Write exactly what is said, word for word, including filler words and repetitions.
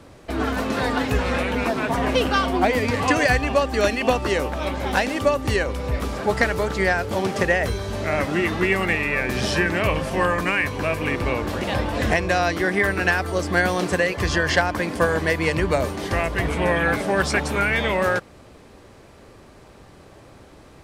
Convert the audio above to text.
I, Julia, I need both of you. I need both of you. I need both of you. What kind of boat do you have own today? Uh, we, we own a uh, Jeanneau four oh nine, lovely boat. And uh, you're here in Annapolis, Maryland today because you're shopping for maybe a new boat. Shopping for four six nine or